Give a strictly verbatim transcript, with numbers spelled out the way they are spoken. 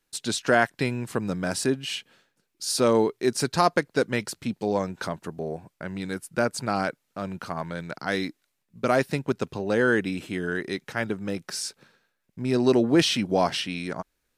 distracting from the message. So it's a topic that makes people uncomfortable. I mean, it's that's not uncommon. I but I think with the polarity here, it kind of makes me a little wishy-washy.